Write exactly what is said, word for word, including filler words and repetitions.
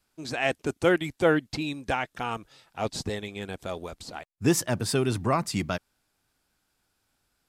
at the thirty-third team dot com, outstanding N F L website. This episode is brought to you by